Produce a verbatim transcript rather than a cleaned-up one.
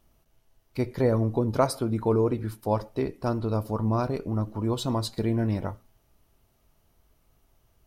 Che crea un contrasto di colori più forte tanto da formare una curiosa mascherina nera.